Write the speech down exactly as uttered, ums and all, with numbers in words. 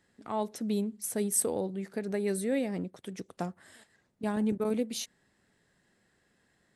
altı bin sayısı oldu. Yukarıda yazıyor ya hani kutucukta. Yani böyle bir şey